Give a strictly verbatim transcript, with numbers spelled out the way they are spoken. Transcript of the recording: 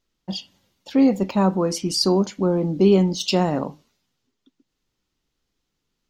Three of the cowboys he sought were in Behan's jail.